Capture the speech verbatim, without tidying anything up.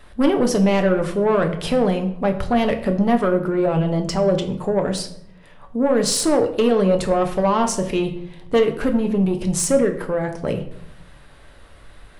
When it was a matter of war and killing, my planet could never agree on an intelligent course. War is so alien to our philosophy that it couldn't even be considered correctly.